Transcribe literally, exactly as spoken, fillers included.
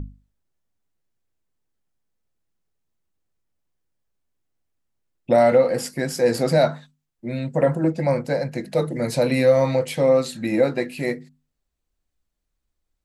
Claro, es que es eso, o sea, mm, por ejemplo, últimamente en TikTok me han salido muchos videos de que